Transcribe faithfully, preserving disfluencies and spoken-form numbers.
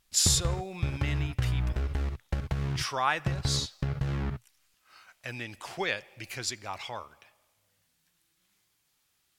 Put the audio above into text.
So many people try this and then quit because it got hard.